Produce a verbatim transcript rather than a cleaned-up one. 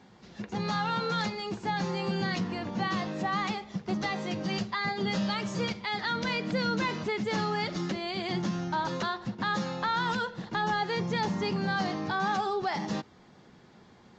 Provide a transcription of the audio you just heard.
Tomorrow morning sounding like a bad time, cause basically I look like shit and I'm way too wrecked to deal with this. Oh, oh, oh, oh, I'd rather just ignore it all. Well,